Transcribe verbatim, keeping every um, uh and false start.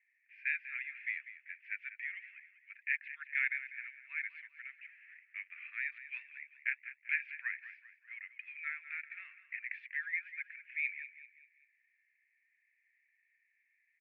Says how you feel and says it beautifully with expert guidance and a wide assortment of jewelry of the highest quality at the best price. Go to Blue Nile dot com and experience the convenience.